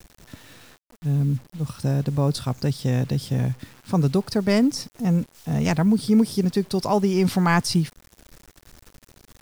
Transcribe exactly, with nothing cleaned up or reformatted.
Um, nog de, de boodschap dat je, dat je van de dokter bent. En uh, ja, daar moet je, moet je natuurlijk tot al die informatie